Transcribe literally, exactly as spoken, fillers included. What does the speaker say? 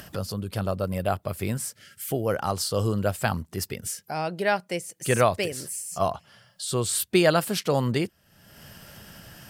som du kan ladda ner där appar finns, får alltså hundrafemtio spins. Ja, gratis, gratis. Spins. Ja. Så spela förståndigt.